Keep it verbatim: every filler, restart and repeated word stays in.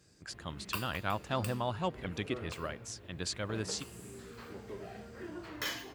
comes tonight, I'll tell him I'll help him to get his rights and discover the secret.